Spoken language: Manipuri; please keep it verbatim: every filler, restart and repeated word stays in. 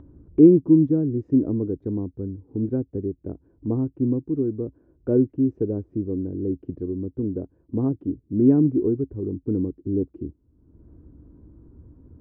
ꯏꯪ ꯀꯨꯝꯖꯥ ꯂꯤꯁꯤꯡ ꯑꯃꯒ ꯆꯃꯥꯄꯟ ꯍꯨꯝꯗ꯭ꯔꯥ ꯇꯔꯦꯠꯇ ꯃꯍꯥꯛꯀꯤ ꯃꯄꯨꯔꯣꯏꯕ ꯀꯜꯀꯤ ꯁꯗꯥꯁꯤꯕꯝꯅ ꯂꯩꯈꯤꯗ꯭ꯔꯕ ꯃꯇꯨꯡꯗ ꯃꯍꯥꯛꯀꯤ ꯃꯤꯌꯥꯝꯒꯤ ꯑꯣꯏꯕ ꯊꯧꯔꯝ ꯄꯨꯝꯅꯃꯛ ꯂꯦꯞꯈꯤ꯫